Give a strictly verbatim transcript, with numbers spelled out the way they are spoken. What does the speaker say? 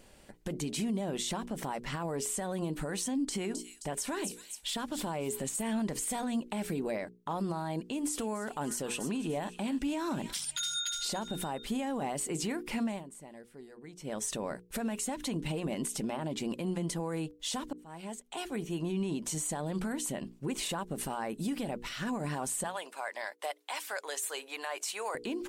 But did you know Shopify powers selling in person, too? That's right. Shopify is the sound of selling everywhere. Online, in-store, on social media, and beyond. Shopify P O S is your command center for your retail store. From accepting payments to managing inventory, Shopify has everything you need to sell in person. With Shopify, you get a powerhouse selling partner that effortlessly unites your in